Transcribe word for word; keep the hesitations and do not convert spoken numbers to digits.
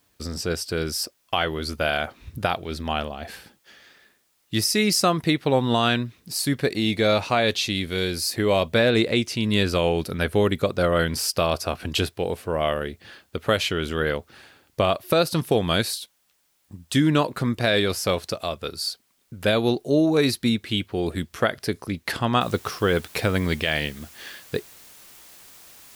and sisters, I was there. That was my life. You see some people online, super eager, high achievers, who are barely eighteen years old and they've already got their own startup and just bought a Ferrari. The pressure is real. But first and foremost, do not compare yourself to others. There will always be people who practically come out of the crib killing the game. They